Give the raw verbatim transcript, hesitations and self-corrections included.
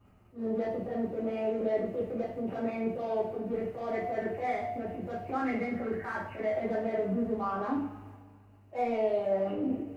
non vi siete sentite mail di richieste di appuntamento col direttore perché la situazione dentro il carcere è davvero disumana. E